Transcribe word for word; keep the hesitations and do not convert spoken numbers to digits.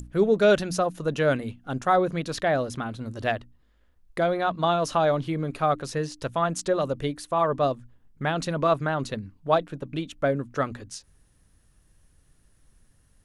Who will gird himself for the journey, and try with me to scale this mountain of the dead? Going up miles high on human carcasses, to find still other peaks far above, mountain above mountain, white with the bleached bone of drunkards.